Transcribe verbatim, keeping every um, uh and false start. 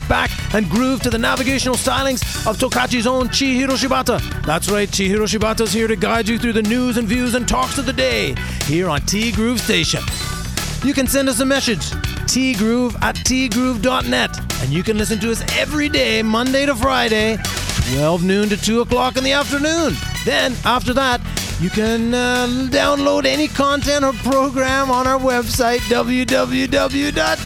back and groove to the navigational stylings of Tokachi's own Chihiro Shibata. That's right, Chihiro Shibata's here to guide you through the news and views and talks of the day here on T-Groove Station. You can send us a message, tgroove at tgroove dot net, and you can listen to us every day, Monday to Friday, twelve noon to two o'clock in the afternoon. Then, after that, you can uh, download any content or program on our website, w w w dot